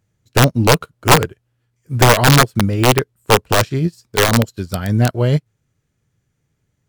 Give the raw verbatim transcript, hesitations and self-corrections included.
don't look good. They're almost made for plushies. They're almost designed that way.